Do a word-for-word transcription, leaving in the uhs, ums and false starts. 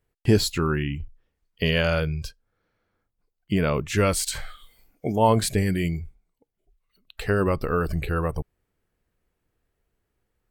history and, you know, just long-standing care about the earth and care about the